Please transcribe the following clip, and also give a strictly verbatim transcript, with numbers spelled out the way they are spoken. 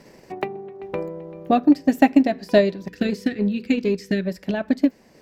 Welcome to the second episode of the Closer and U K Data Service Collaborative.